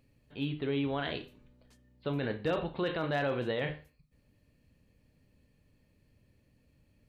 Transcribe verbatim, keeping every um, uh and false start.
E three eighteen. So I'm going to double click on that over there.